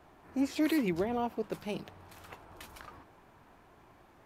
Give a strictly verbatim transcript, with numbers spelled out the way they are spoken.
He sure did. He ran off with the paint.